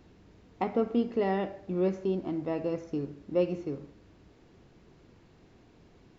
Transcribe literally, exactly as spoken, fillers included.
Atopiclair Eucerin and Vagisil